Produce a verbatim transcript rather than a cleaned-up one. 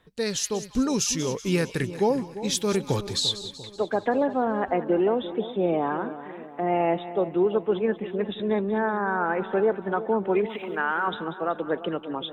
στο πλούσιο ιατρικό ιστορικό της. Το κατάλαβα εντελώς τυχαία ε, στον ντουζ, όπως γίνεται συνήθως. Είναι μια ιστορία που την ακούμε πολύ συχνά όσον αφορά τον καρκίνο του μαστού.